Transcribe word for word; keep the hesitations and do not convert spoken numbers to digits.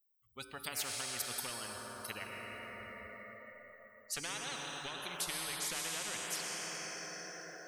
with Professor Hermes McQuillan today. Sonata, welcome to Excited Utterance.